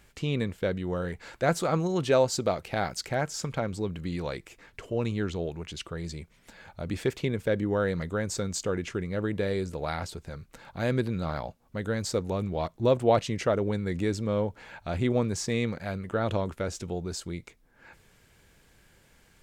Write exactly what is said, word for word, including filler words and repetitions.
in February. That's what I'm a little jealous about cats. Cats sometimes live to be like twenty years old, which is crazy. I'll be fifteen in February, and my grandson started treating every day as the last with him. I am in denial. My grandson loved, loved watching you try to win the gizmo. Uh, he won the same at Groundhog Festival this week.